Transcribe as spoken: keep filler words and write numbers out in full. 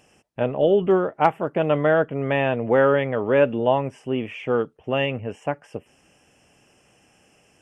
An older African-American man wearing a red long-sleeved shirt playing his saxophone.